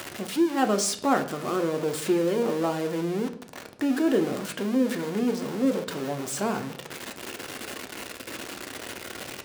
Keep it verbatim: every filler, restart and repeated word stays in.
If you have a spark of honorable feeling alive in you, be good enough to move your leaves a little to one side.